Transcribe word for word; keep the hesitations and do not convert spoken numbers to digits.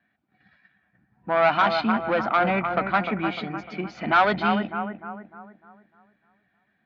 Morohashi was honored for contributions to sinology,